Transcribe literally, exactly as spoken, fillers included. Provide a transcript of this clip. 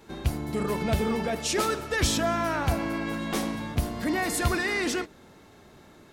Друг на друга чуть дыша, к ней все ближе.